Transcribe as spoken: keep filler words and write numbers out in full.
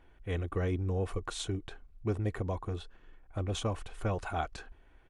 in a grey Norfolk suit with knickerbockers and a soft felt hat.